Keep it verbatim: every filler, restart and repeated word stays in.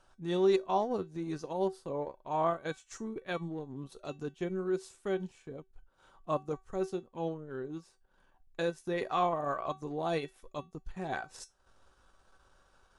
Nearly all of these also are as true emblems of the generous friendship of the present owners as they are of the life of the past.